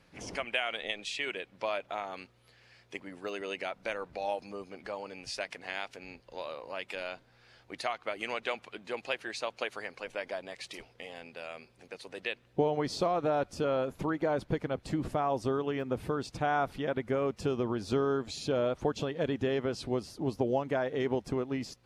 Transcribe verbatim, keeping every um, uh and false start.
come down and shoot it. But um, I think we really, really got better ball movement going in the second half. And uh, like uh, we talked about, you know what, don't don't play for yourself, play for him, play for that guy next to you. And um, I think that's what they did. Well, we saw that uh, three guys picking up two fouls early in the first half. You had to go to the reserves. Uh, fortunately, Eddie Davis was, was the one guy able to at least